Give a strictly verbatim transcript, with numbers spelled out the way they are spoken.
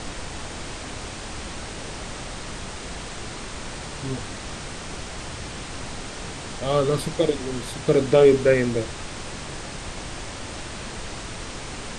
اه ده سكر، السكر الدايت باين ده.